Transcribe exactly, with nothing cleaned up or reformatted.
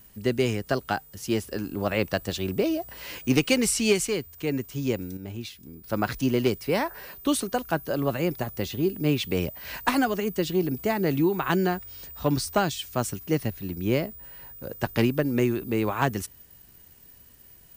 بدا باهيه تلقى السياسه الوضعيه بتاع التشغيل باهيه. اذا كان السياسات كانت هي ماهيش فما اختلالات فيها توصل تلقى الوضعيه بتاع التشغيل ماهيش باهيه. احنا وضعيه التشغيل نتاعنا اليوم عندنا خمسطاش فاصلة ثلاثة بالمئة تقريبا ما يعادل